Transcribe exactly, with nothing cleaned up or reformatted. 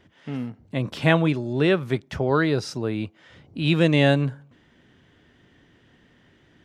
Mm. And can we live victoriously even in